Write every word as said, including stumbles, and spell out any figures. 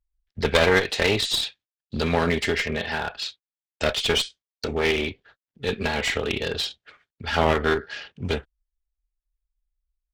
the better it tastes, the more nutrition it has. That's just the way it naturally is. However, the